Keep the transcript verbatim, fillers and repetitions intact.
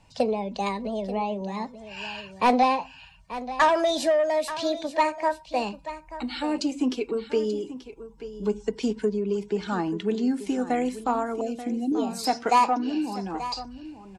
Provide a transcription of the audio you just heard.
to know Derby very well. And uh, and uh, I'll meet all those people back up there. And how do you think it will be with the people you leave behind? Will you feel very far away from them, or separate from them, or not?